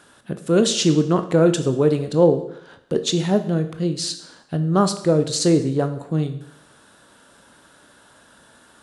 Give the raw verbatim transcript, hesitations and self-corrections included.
At first she would not go to the wedding at all, but she had no peace, and must go to see the young queen.